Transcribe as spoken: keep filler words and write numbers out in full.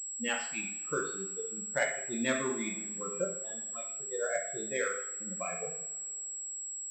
nasty curses that we practically never read in worship and might forget are actually there in the Bible.